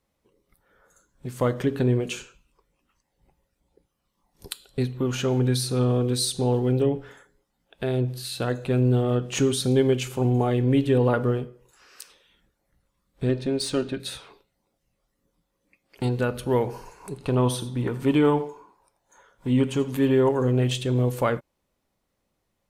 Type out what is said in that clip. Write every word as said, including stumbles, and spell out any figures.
If I click an image, it will show me this uh, this smaller window, and I can uh, choose an image from my media library and insert it in that row. It can also be a video, a YouTube video, or an H T M L five.